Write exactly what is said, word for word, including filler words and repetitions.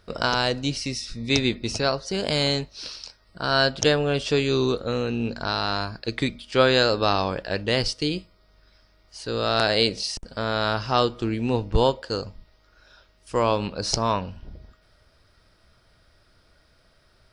Uh, this is V V Pixel Official, and uh, today I'm going to show you an, uh, a quick tutorial about Audacity. So uh, it's uh, how to remove vocal from a song.